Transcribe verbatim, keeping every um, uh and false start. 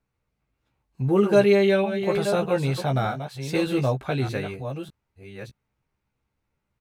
बुल्गारियायाव गथ'साफोरनि साना से जुनआव फालिजायो।